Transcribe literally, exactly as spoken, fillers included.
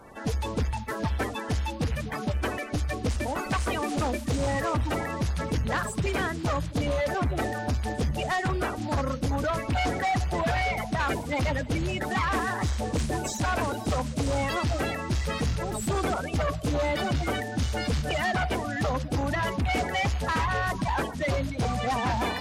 Compasión no quiero, lástima no quiero, quiero un amor duro que me pueda hacer vida. Un sabor yo quiero, un sudor yo quiero, quiero tu locura que me haga feliz.